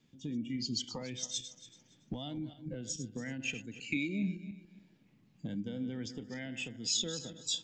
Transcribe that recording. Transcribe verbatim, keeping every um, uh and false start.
in Jesus Christ, one as the branch of the king, and then there is the branch of the servant.